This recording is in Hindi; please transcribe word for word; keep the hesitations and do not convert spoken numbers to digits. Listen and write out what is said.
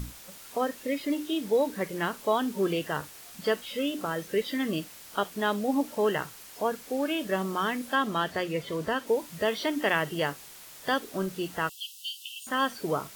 और कृष्ण की वो घटना कौन भूलेगा जब श्री बालकृष्ण ने अपना मुंह खोला और पूरे ब्रह्मांड का माता यशोदा को दर्शन करा दिया, तब उनकी ताकत एहसास हुआ।